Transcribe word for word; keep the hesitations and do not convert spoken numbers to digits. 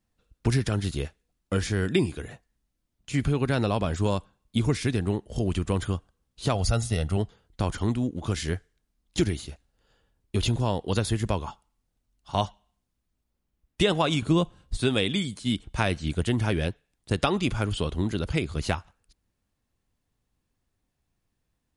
不是张志杰，而是另一个人。据配货站的老板说，一会儿十点钟货物就装车，下午三四点钟到成都五刻石，就这些。有情况我再随时报告。好。电话一搁，孙伟立即派几个侦查员在当地派出所同志的配合下，